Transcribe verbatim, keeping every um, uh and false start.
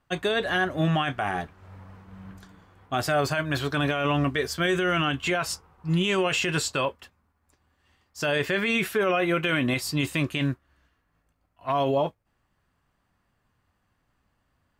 my good and all my bad. Like I said, I was hoping this was going to go along a bit smoother, and I just knew I should have stopped. So if ever you feel like you're doing this and you're thinking, oh well,